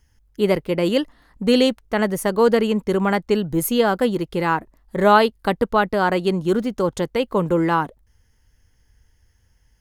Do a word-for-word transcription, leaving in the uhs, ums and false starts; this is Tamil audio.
இதற்கிடையில், திலீப் தனது சகோதரியின் திருமணத்தில் பிஸியாக இருக்கிறார், ராய் கட்டுப்பாட்டு அறையின் இறுதித் தோற்றத்தைக் கொண்டுள்ளார்.